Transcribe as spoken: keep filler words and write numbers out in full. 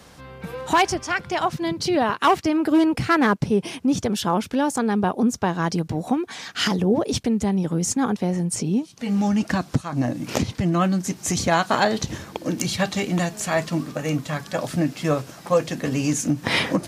Heute Tag der offenen Tür auf dem grünen Kanapee. Nicht im Schauspielhaus, sondern bei uns bei Radio Bochum. Hallo, ich bin Dani Rösner und wer sind Sie? Ich bin Monika Prangel. Ich bin neunundsiebzig Jahre alt und ich hatte in der Zeitung über den Tag der offenen Tür heute gelesen und